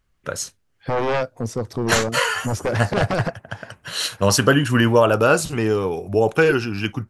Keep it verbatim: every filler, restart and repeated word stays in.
Passe. Ah ouais, on se retrouve là-bas. Dans ce cas- Alors, c'est pas lui que je voulais voir à la base, mais euh, bon, après, je, je l'écoute